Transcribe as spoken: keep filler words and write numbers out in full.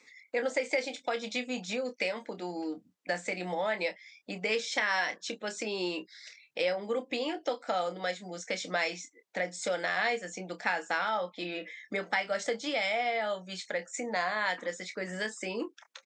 Eu não sei se a gente pode dividir o tempo do, da cerimônia e deixar, tipo assim, é, um grupinho tocando umas músicas mais tradicionais, assim, do casal, que meu pai gosta de Elvis, Frank Sinatra, essas coisas assim.